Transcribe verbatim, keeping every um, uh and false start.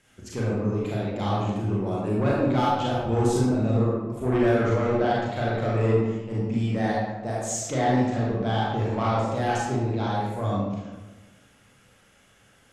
it's going to really kind of gouge you through the run. They went and got Jeff Wilson, another forty-niners running back, to kind of come in and be that that scatty type of back. They have Myles Gaskin, the guy from